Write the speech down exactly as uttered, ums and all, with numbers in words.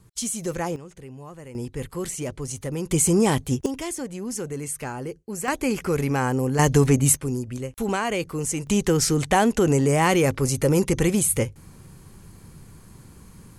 Ci si dovrà inoltre muovere nei percorsi appositamente segnati. In caso di uso delle scale, usate il corrimano laddove disponibile. Fumare è consentito soltanto nelle aree appositamente previste.